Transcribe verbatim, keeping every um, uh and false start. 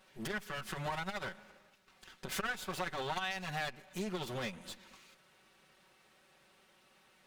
different from one another. The first was like a lion and had eagle's wings.